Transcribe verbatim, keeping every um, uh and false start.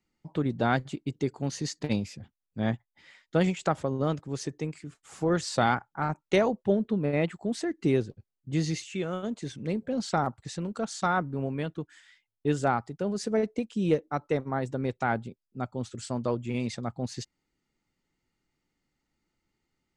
autoridade e ter consistência, né? Então, a gente está falando que você tem que forçar até o ponto médio, com certeza. Desistir antes, nem pensar, porque você nunca sabe o momento exato. Então, você vai ter que ir até mais da metade na construção da audiência, na consistência.